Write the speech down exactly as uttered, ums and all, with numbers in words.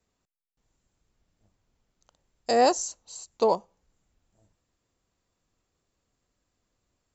эс сто